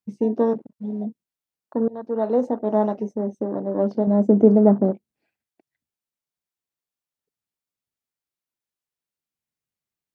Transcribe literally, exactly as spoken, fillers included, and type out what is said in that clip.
Siento con con la naturaleza peruana, quise decir, bueno, igual suena, se entiende mejor.